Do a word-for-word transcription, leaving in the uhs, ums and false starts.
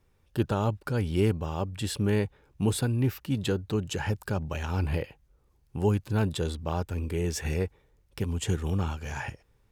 کتاب کا یہ باب جس میں مصنف کی جدوجہد کا بیان ہے وہ اتنا جذبات انگیز ہے کہ مجھے رونا آ گیا ہے۔